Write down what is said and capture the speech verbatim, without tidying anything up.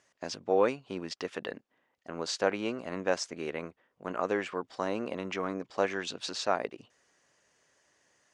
As a boy, he was diffident, and was studying and investigating when others were playing and enjoying the pleasures of society.